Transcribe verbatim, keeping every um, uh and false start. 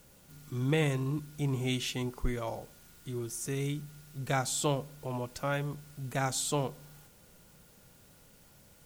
Men in Haitian Creole, you will say garçon. One more time, garçon.